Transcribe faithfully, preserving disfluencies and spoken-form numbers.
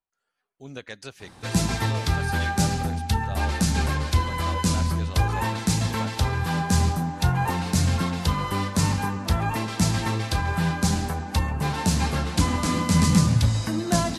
Un d'aquests efectes és la facilitat per exportar documental gràcies a les eines informàtiques.